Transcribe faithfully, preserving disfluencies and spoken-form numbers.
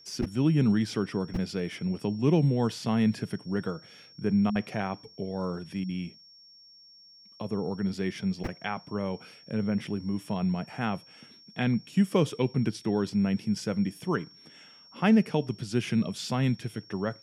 civilian research organization with a little more scientific rigor than NICAP or the other organizations like APRO and eventually MUFON might have. And Q F O S opened its doors in nineteen seventy-three. Hynek held the position of scientific director